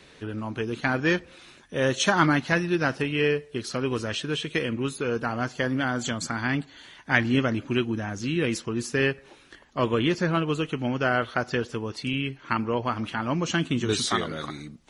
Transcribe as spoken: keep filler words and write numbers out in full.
نام پیدا کرده چه عملکردی رو در طی یک سال گذشته داشته که امروز دعوت کردیم از جناب سرهنگ علی ولیپور گودرزی رئیس پلیس آگاهی تهران بزرگ که با ما در خط ارتباطی همراه و همکلام باشن که اینجا بهشون سلام می‌کنم.